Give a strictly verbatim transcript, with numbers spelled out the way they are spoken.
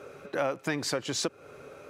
uh, things such as